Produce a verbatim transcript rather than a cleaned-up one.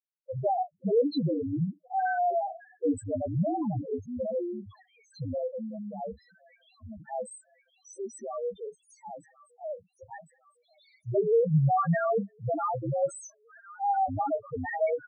But occasionally, uh, is when a man is married to more than one wife, as sociologists have said. They use mono, monogamous, uh, monochromatic,